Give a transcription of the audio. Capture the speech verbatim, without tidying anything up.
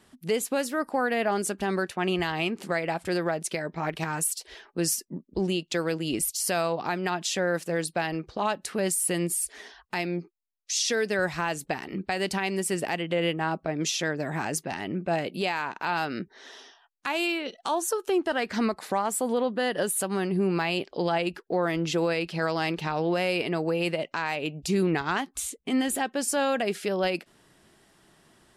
This was recorded on September twenty-ninth, right after the Red Scare podcast was leaked or released. So I'm not sure if there's been plot twists since. I'm sure there has been. By the time this is edited and up, I'm sure there has been. But yeah, um, I also think that I come across a little bit as someone who might like or enjoy Caroline Calloway in a way that I do not in this episode. I feel like